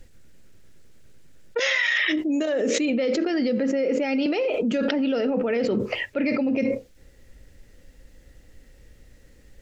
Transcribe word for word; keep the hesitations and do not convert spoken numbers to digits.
No, sí, de hecho cuando yo empecé ese anime, yo casi lo dejo por eso, porque como que